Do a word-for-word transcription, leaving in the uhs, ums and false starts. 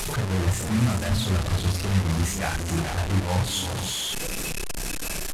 Esprima verso la processione degli scatti arrivò